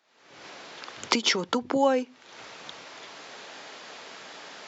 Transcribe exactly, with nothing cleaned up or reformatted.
ты че тупой